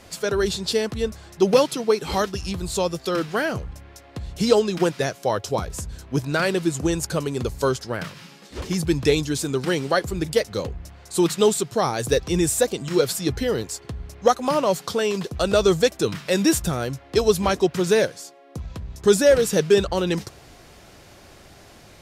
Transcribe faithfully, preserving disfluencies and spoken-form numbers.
Federation champion, the welterweight hardly even saw the third round. He only went that far twice, with nine of his wins coming in the first round. He's been dangerous in the ring right from the get-go, so it's no surprise that in his second U F C appearance, Rakhmonov claimed another victim, and this time it was Michael Prazeres. Prazeres had been on an imp